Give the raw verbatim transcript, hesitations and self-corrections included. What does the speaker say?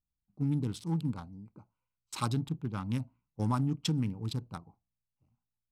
국민들을 속인 거 아닙니까? 사전투표장에 오만 육천 명이 오셨다고.